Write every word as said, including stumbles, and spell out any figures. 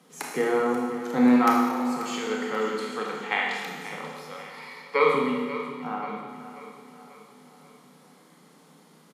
Let's go. And then I'll also show the codes for the packs themselves. So those will be um,